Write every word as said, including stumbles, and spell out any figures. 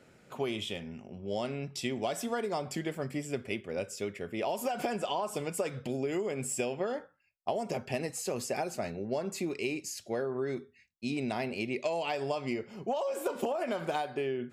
equation. One, two. Why is he writing on two different pieces of paper? That's so trippy. Also, that pen's awesome. It's like blue and silver. I want that pen. It's so satisfying. one two eight square root E nine eighty. Oh, I love you. What was the point of that, dude?